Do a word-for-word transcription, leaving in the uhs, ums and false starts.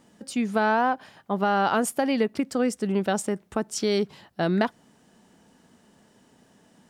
Tu vas, on va installer le clitoris de l'Université de Poitiers euh, mercredi.